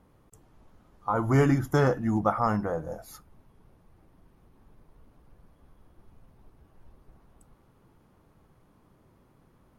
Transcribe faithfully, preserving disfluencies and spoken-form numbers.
I really thought you were behind all this.